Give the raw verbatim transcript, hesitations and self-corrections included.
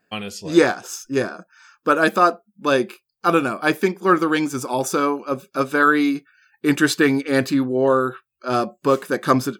honestly. Yes, yeah. But I thought, like, I don't know. I think Lord of the Rings is also a, a very interesting anti-war uh, book that comes at,